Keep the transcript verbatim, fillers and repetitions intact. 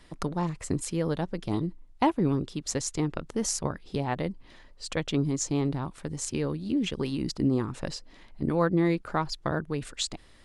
the wax and seal it up again. Everyone keeps a stamp of this sort," he added, stretching his hand out for the seal usually used in the office, an ordinary cross-barred wafer stamp.